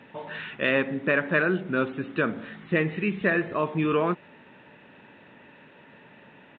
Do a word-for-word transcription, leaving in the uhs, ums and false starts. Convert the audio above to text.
uh, peripheral nerve system. Sensory cells of neurons